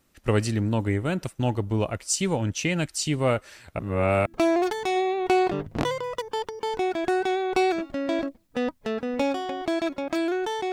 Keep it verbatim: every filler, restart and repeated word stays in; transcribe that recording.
проводили много ивентов, много было актива, ончейн актива.